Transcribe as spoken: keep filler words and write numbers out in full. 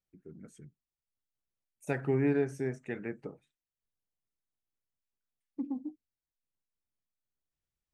Entonces, sacudir ese esqueleto.